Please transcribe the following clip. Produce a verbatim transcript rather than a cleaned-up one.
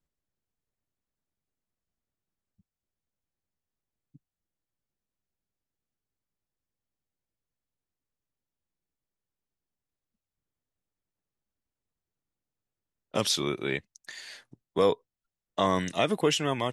Absolutely. Well, um, I have a question about